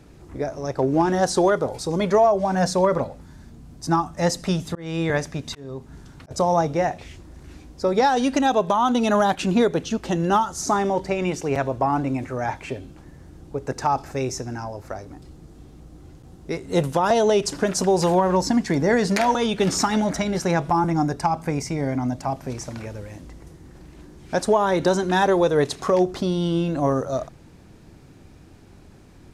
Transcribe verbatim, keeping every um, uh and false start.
You got like a one s orbital. So let me draw a one s orbital. It's not s p three or s p two. That's all I get. So yeah, you can have a bonding interaction here, but you cannot simultaneously have a bonding interaction with the top face of an allofragment. It, it violates principles of orbital symmetry. There is no way you can simultaneously have bonding on the top face here and on the top face on the other end. That's why it doesn't matter whether it's propene or uh,